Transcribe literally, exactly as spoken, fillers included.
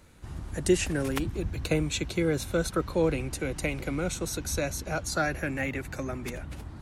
Additionally, it became Shakira's first recording to attain commercial success outside her native Colombia.